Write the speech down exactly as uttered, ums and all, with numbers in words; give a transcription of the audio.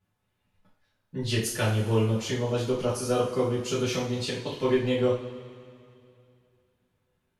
Dziecka nie wolno przyjmować do pracy zarobkowej przed osiągnięciem odpowiedniego